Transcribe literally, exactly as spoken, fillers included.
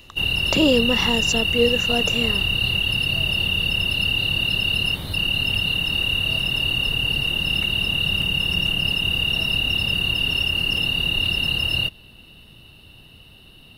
Tim has a beautiful tail.